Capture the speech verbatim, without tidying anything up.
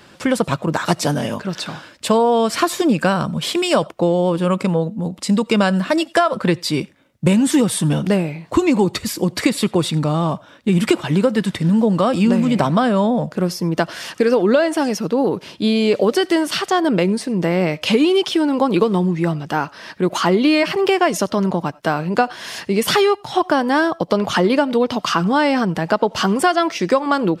풀려서 밖으로 나갔잖아요. 그렇죠. 저 사순이가 뭐 힘이 없고 저렇게 뭐, 뭐 진돗개만 하니까 그랬지. 맹수였으면 네. 그럼 이거 어떻게, 어떻게 쓸 것인가. 이렇게 관리가 돼도 되는 건가? 이 의문이 네. 남아요. 그렇습니다. 그래서 온라인상에서도 이 어쨌든 사자는 맹수인데 개인이 키우는 건 이건 너무 위험하다. 그리고 관리에 한계가 있었던 것 같다. 그러니까 이게 사육 허가나 어떤 관리 감독을 더 강화해야 한다. 그러니까 뭐 방사장 규격만 놓고